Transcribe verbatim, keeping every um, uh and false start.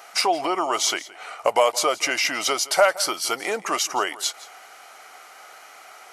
financial literacy about such issues as taxes and interest rates.